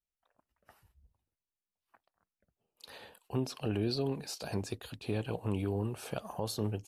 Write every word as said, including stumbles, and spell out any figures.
Unsere Lösung ist ein Sekretär der Union für Außen-